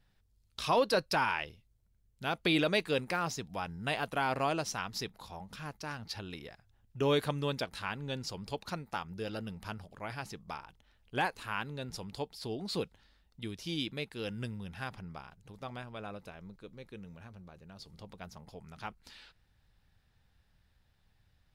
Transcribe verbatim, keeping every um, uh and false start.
เขาจะจ่ายนะปีละไม่เกินเก้าสิบวันในอัตราร้อยละสามสิบของค่าจ้างเฉลี่ยโดยคำนวณจากฐานเงินสมทบขั้นต่ำเดือนละ หนึ่งพันหกร้อยห้าสิบ บาทและฐานเงินสมทบสูงสุดอยู่ที่ไม่เกิน หนึ่งหมื่นห้าพัน บาทถูกต้องไหมเวลาเราจ่ายมันเกินไม่เกิน หนึ่งหมื่นห้าพัน บาทจะน่าสมทบประกันสังคมนะครับ